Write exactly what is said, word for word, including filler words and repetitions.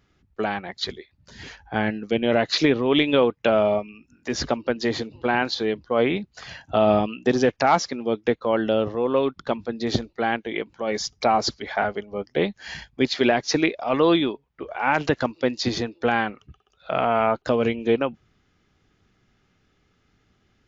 plan actually. And when you're actually rolling out um, this compensation plans to the employee, um, there is a task in Workday called a rollout compensation plan to employees task we have in Workday, which will actually allow you to add the compensation plan uh, covering, you know,